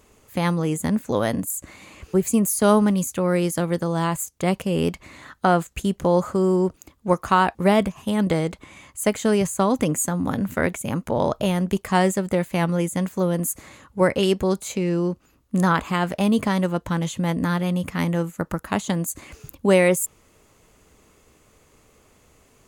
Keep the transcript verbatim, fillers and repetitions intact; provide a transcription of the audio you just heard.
family's influence. We've seen so many stories over the last decade of people who were caught red-handed sexually assaulting someone, for example, and because of their family's influence, were able to not have any kind of a punishment, not any kind of repercussions, whereas